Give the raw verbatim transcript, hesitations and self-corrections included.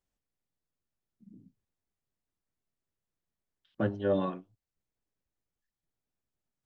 Spagnolo.